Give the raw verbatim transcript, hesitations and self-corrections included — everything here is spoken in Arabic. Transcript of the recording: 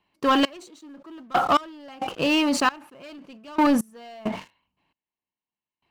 ولا ايش ايش اللي كل بقول لك ايه مش عارفه ايه اللي تتجوز